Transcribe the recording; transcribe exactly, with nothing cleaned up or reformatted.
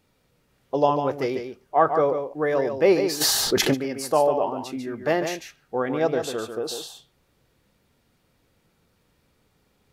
along with a Arco rail base, which can be installed onto your bench or any other surface.